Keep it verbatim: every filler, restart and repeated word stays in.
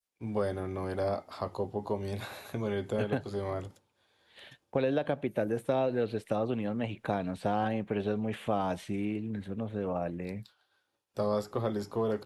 Bueno, no era Jacopo Comino. Bueno, ahorita me lo puse mal. ¿Cuál es la capital de, Estados- de los Estados Unidos mexicanos? Ay, pero eso es muy fácil, eso no se vale. Tabasco, Jalisco, Veracruz.